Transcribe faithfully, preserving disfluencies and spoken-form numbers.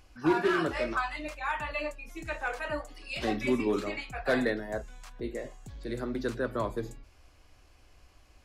झूठ भी मत करना। खाने में क्या डालेगा किसी का तड़का ये नहीं, झूठ बोल रहा हूँ, कर लेना यार। ठीक है चलिए हम भी चलते हैं अपने ऑफिस।